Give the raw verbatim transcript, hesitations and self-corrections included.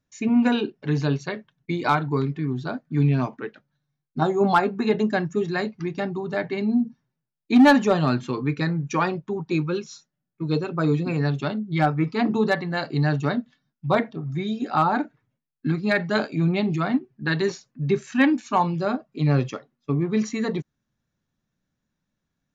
single result set, we are going to use a union operator. Now you might be getting confused, like we can do that in inner join also. We can join two tables together by using an inner join. Yeah, we can do that in the inner join, but we are looking at the union join that is different from the inner join. So we will see the difference.